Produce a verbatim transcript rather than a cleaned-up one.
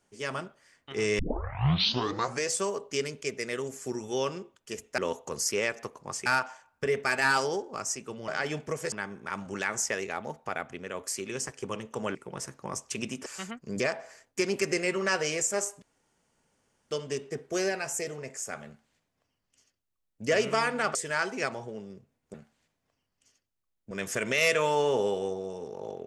llaman. Ujú. Eh, además de eso, tienen que tener un furgón que está en los conciertos, como así, está preparado, así como hay un profesional, una ambulancia, digamos, para primer auxilio, esas que ponen como, el- como esas como chiquititas, Ujú. ¿ya? Tienen que tener una de esas donde te puedan hacer un examen. Y ahí van a Mm, profesional, digamos, un, un enfermero o